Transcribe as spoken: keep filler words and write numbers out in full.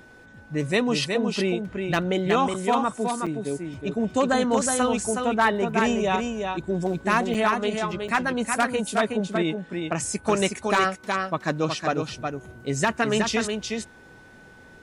Devemos, Devemos cumprir, cumprir da melhor, da melhor forma, forma possível, possível e com toda a emoção, e com toda a alegria, alegria e com vontade, e com vontade realmente, realmente de cada mitzvah que a gente vai cumprir, cumprir para se conectar, se conectar com a Kadosh Baruch Hu. Exatamente, Exatamente isso.